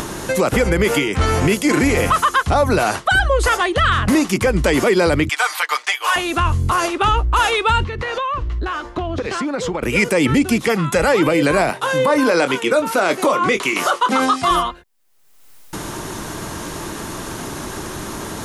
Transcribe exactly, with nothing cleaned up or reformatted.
Actuación de Mickey. Mickey ríe. Habla. ¡Vamos a bailar! Mickey canta y baila la Mickey danza contigo. Ahí va, ahí va, ahí va, que te va la cosa. Presiona su barriguita y Mickey cantará y bailará. Baila la Mickey danza con Mickey.